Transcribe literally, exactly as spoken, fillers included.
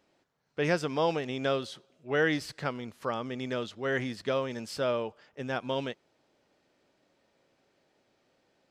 But he has a moment, and he knows where he's coming from, and he knows where he's going. And so in that moment,